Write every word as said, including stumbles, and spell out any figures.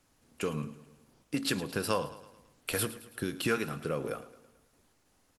좀 잊지 못해서 계속 그 기억에 남더라고요.